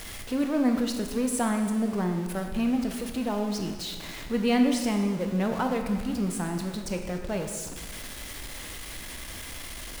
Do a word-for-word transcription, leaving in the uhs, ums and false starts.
He would relinquish the three signs in the glen for a payment of fifty dollars each, with the understanding that no other competing signs were to take their place.